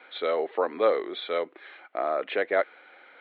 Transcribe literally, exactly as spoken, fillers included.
So from those, so uh, check out